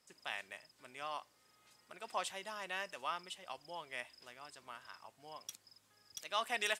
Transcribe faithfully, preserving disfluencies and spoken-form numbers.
สิบแปดเนี่ยมันก็มันก็พอใช้ได้นะแต่ว่าไม่ใช่ออฟม่วงไงแล้วก็จะมาหาออฟม่วงแต่ก็แค่นี้แหละ